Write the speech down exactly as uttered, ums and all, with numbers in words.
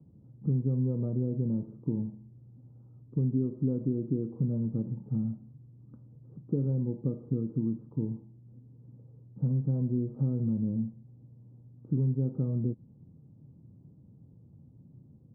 동정녀 마리아에게 나시고 본디오 빌라도에게 고난을 받으사 십자가에 못 박혀 죽으시고 장사한 지 사흘 만에 죽은 자 가운데